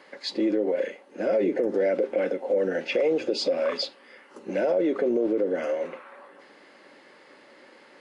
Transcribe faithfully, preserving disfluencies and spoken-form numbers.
Next either way. Now you can grab it by the corner and change the size. Now you can move it around.